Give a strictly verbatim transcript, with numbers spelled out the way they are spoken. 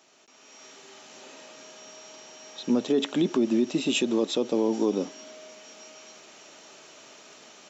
смотреть клипы две тысячи двадцатого года